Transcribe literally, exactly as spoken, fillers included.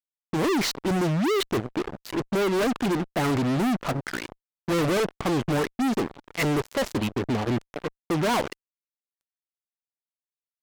waste in the use of goods is more likely to be found in new countries, where wealth comes more easily and necessity does not enforce the wallet.